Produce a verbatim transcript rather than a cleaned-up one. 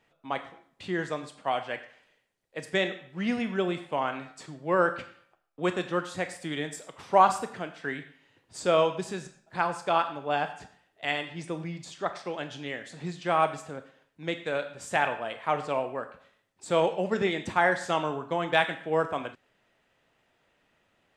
my peers on this project. It's been really, really fun to work with the Georgia Tech students across the country. So this is Kyle Scott on the left, and he's the lead structural engineer. So his job is to make the, the satellite. How does it all work? So over the entire summer, we're going back and forth on the